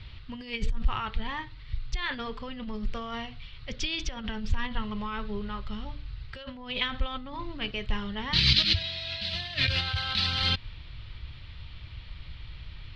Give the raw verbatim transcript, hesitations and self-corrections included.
một người xăm phọ ra cha nó khôi nó mừng tôi chỉ chọn làm sai rằng là mọi vụ nó có cơ mùi áp lo nón về cái tàu đó